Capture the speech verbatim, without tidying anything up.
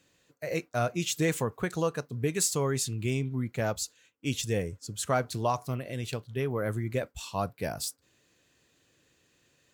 uh, each day for a quick look at the biggest stories and game recaps each day. Subscribe to Locked On N H L Today wherever you get podcasts.